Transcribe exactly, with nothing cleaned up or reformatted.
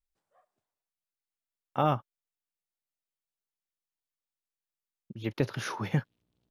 Ah! J'ai peut-être échoué.